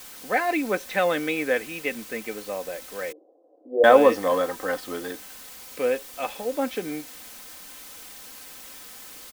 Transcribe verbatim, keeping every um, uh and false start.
Rowdy was telling me that he didn't think it was all that great. Yeah, but, I wasn't all that impressed with it. But a whole bunch of